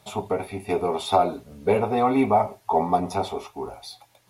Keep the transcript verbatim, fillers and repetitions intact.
Superficie dorsal verde oliva con manchas oscuras.